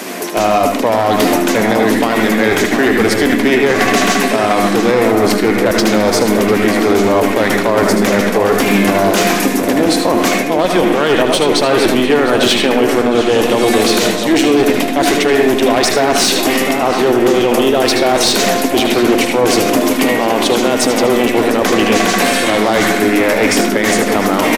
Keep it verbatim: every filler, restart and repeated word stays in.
uh, Prague, and then we finally made it to Korea. But it's good to be here. Um, the layover was good. We got to know some of the rookies really well, playing cards in the airport, and, uh, and it was fun. Well, I feel great. I'm so excited to be here, and I just can't wait for another day of double days. Usually, after training, we do ice baths. Out here, we really don't need ice baths because you're pretty much frozen. Um, so in that sense, everything's working out pretty good. I like the uh, aches and pains that come out